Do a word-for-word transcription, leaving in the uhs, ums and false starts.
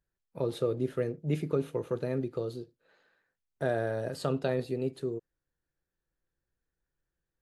also different difficult for for them because uh, sometimes you need to